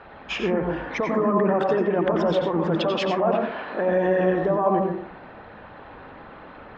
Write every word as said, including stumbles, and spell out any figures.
Çok yoğun bir haftaya giren Pazartesi Spor'umuzda çalışmalar ee, devam ediyor.